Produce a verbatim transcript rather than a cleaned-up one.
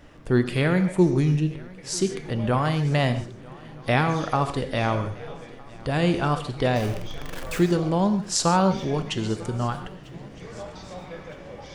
through caring for wounded, sick and dying men, hour after hour, day after day, through the long, silent watches of the night.